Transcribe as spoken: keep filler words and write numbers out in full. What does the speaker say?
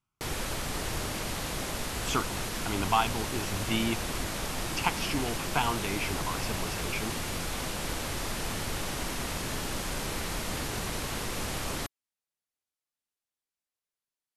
Certainly. I mean, the Bible is the textual foundation of our civilization.